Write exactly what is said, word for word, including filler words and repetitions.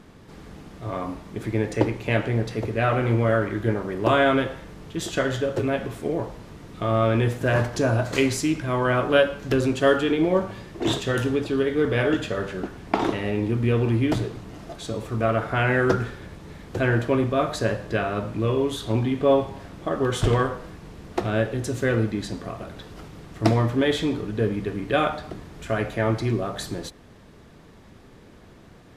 Um, if you're going to take it camping or take it out anywhere, you're going to rely on it, just charge it up the night before. Uh, and if that uh, A C power outlet doesn't charge anymore, just charge it with your regular battery charger and you'll be able to use it. So for about a hundred, one hundred twenty bucks at uh, Lowe's, Home Depot, hardware store, uh, it's a fairly decent product. For more information, go to w w w dot tri county locksmiths dot com.